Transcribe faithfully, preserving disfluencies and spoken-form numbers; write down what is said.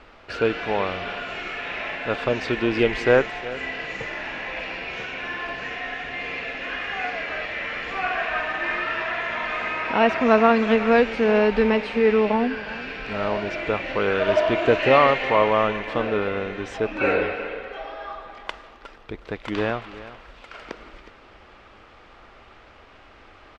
Conseil pour euh, la fin de ce deuxième set. Est-ce qu'on va avoir une révolte euh, de Mathieu et Laurent? Ah, on espère pour les, les spectateurs, hein, pour avoir une fin de, de set euh, spectaculaire.